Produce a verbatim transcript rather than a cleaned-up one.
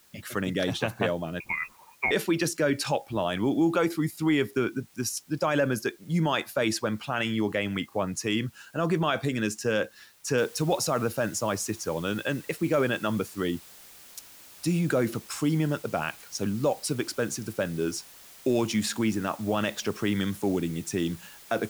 for an engaged F P L manager. If we just go top line, we'll, we'll go through three of the, the, the, the dilemmas that you might face when planning your game week one team. And I'll give my opinion as to, to, to what side of the fence I sit on. And, and if we go in at number three, do you go for premium at the back, so lots of expensive defenders, or do you squeeze in that one extra premium forward in your team at the